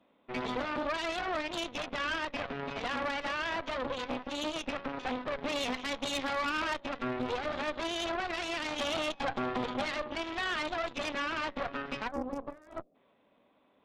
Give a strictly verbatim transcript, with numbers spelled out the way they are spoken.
شو عيوني جداد لا ولا جوي نتيج بس في حدي هواك يا الغبي ولا عليك اللعب منا لو جنات